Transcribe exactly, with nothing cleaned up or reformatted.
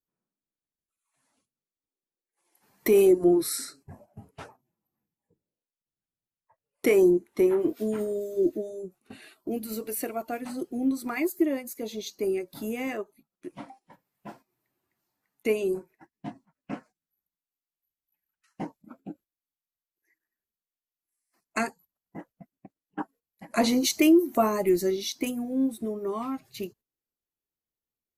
Temos. Tem, tem um, um, um, um dos observatórios, um dos mais grandes que a gente tem aqui é. Tem. A, a gente tem vários, a gente tem uns no norte.